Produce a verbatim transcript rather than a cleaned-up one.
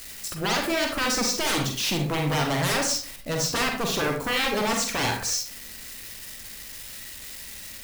Walking across the stage, she'd bring down the house and stop the show cold in its tracks.